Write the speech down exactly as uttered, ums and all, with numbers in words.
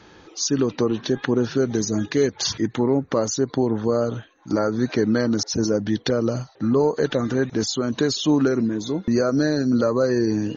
Si l'autorité pourrait faire des enquêtes, ils pourront passer pour voir la vie que mènent ces habitats-là. L'eau est en train de sointer sous leur maison. Il y a même là-bas